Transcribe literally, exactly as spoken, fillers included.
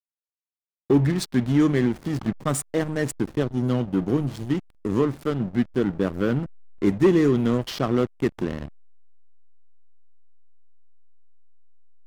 Auguste Guillaume est le fils du prince Ernest Ferdinand de Brunswick-Wolfenbüttel-Bevern et d'Éléonore Charlotte Kettler.